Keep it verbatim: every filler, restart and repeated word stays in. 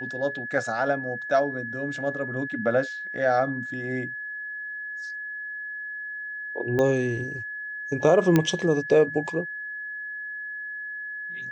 بطولات وكاس عالم وبتاع وما يديهمش مضرب الهوكي ببلاش؟ ايه يا عم في ايه؟ والله انت عارف الماتشات اللي هتتلعب بكره؟